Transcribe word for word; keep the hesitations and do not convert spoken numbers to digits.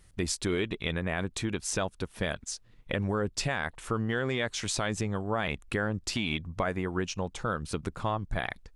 They stood in an attitude of self-defense and were attacked for merely exercising a right guaranteed by the original terms of the compact.